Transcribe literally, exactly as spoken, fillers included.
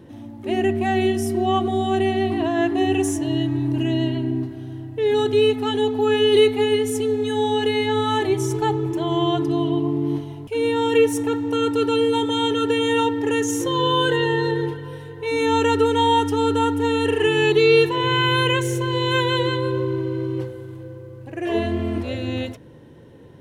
Perché il suo amore è per sempre, lo dicano quelli che il Signore ha riscattato, che ha riscattato dalla mano dell'oppressore e ha radunato da terre diverse. Prendete